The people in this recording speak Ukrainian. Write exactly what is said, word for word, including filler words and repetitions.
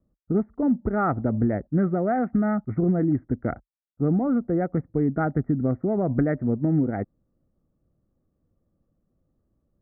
Зразком правда, блядь, незалежна журналістика. Ви можете якось поєднати ці два слова, блядь, в одному реченні?